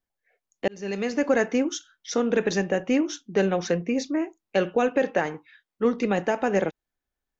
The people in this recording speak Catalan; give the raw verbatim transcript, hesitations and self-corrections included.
Els elements decoratius són representatius del noucentisme, al qual pertany l'última etapa de Raspail.